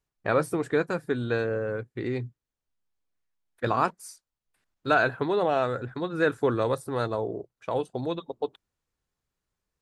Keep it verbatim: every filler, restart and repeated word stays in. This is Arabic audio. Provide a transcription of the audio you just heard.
يعني بس مشكلتها في ال في ايه، في العدس. لا الحموضه، مع الحموضه زي الفل، لو بس ما لو مش عاوز حموضه بحط.